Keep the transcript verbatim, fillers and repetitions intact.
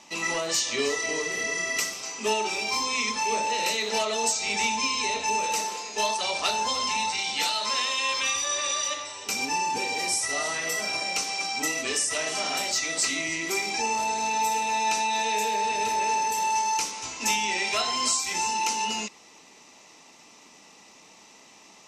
阮相陪，无论几回，我拢是你的陪。我走寒风日日也默默，阮要驶来，阮要驶来像一蕊花。你的眼神。